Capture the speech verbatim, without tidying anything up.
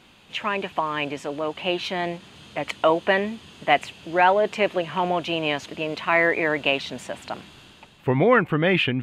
trying to find is a location that's open, that's relatively homogeneous with the entire irrigation system. For more information,